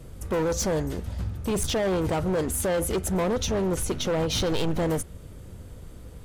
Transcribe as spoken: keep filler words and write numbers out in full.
Bulletin. The Australian government says it's monitoring the situation in Venezuela.